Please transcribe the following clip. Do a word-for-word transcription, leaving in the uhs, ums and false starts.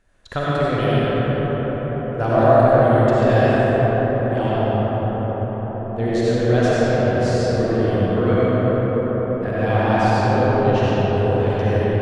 Come to an end. Thou art coming to death. Yawn. There is no rest in this.